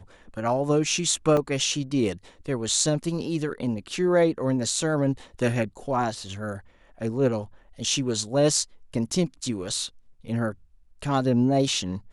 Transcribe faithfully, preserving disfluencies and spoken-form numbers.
But although she spoke as she did, there was something either in the curate or in the sermon that had quieted her a little, and she was less contemptuous in her condemnation